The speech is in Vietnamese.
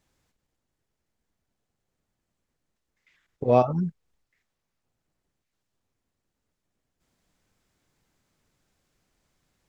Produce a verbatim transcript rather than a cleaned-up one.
Ủa,